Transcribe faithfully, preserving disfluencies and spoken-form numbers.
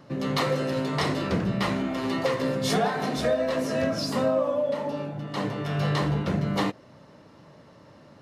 Try to trace it slow.